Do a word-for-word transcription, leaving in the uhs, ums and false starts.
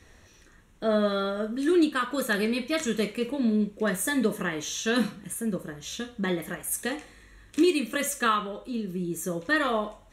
Uh, l'unica cosa che mi è piaciuta è che comunque essendo fresh, essendo fresh, belle fresche, mi rinfrescavo il viso, però